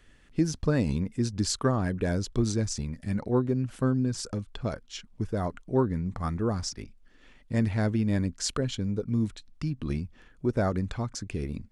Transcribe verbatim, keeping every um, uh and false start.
His playing is described as possessing an organ firmness of touch without organ ponderosity, and having an expression that moved deeply without intoxicating,